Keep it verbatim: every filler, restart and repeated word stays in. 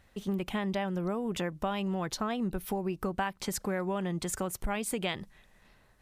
kicking the can down the road or buying more time before we go back to square one and discuss price again?